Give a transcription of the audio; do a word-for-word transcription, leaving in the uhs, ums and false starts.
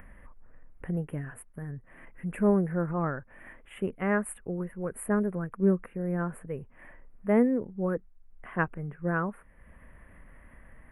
Penny gasped. Then, controlling her horror, she asked with what sounded like real curiosity, "Then what happened, Ralph?"